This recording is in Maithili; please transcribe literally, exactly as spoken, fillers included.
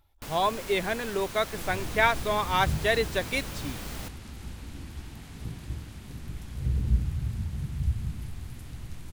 हम एहन लोकक संख्यासँ आश्चर्यचकित छी।